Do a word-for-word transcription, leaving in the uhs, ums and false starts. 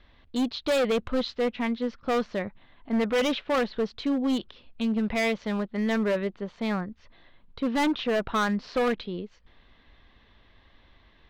Each day they pushed their trenches closer, and the British force was too weak, in comparison with the number of its assailants, to venture upon sorties.